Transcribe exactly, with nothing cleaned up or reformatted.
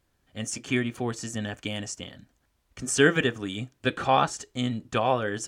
and security forces in Afghanistan. Conservatively, the cost in dollars